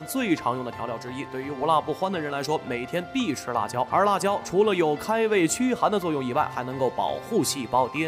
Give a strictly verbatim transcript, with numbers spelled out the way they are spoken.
最常用的调料之一。对于无辣不欢的人来说，每天必吃辣椒。而辣椒除了有开胃驱寒的作用以外，还能够保护细胞 D N A。